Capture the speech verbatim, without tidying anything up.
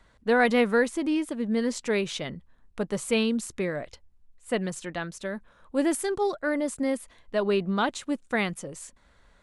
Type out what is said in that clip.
There are diversities of administration, but the same spirit," said Mister Dempster, with a simple earnestness that weighed much with Francis.